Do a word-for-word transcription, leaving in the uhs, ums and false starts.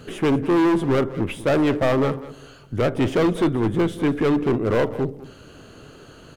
Świętując zmartwychwstanie Pana w dwa tysiące dwudziestym piątym roku,